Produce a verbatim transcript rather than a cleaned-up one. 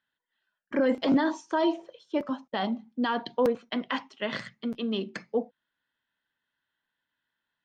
Roedd yna saith llygoden nad oedd yn edrych yn unig o gwbl.